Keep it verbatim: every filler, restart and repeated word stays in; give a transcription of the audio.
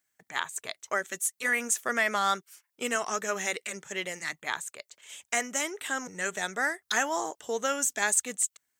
basket. Or if it's earrings for my mom, you know, I'll go ahead and put it in that basket. And then come November, I will pull those baskets